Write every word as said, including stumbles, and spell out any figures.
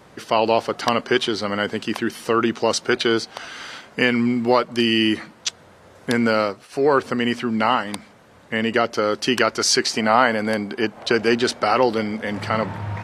He fouled off a ton of pitches. I mean, I think he threw thirty plus pitches. In what the in the fourth, I mean, he threw nine, and he got to T got to sixty-nine, and then it they just battled and, and kind of